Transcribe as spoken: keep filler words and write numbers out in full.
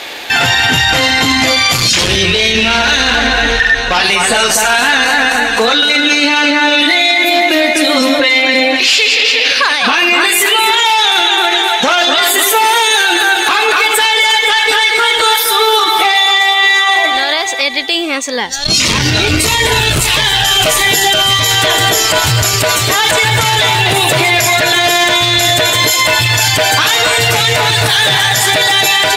editing है असला